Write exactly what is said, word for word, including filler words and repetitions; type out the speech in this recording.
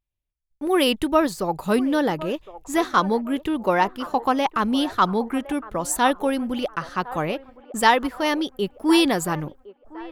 মোৰ এইটো বৰ জঘন্য লাগে যে সামগ্ৰীটোৰ গৰাকীসকলে আমি এই সামগ্ৰীটোৰ প্ৰচাৰ কৰিম বুলি আশা কৰে যাৰ বিষয়ে আমি একোৱেই নাজানো।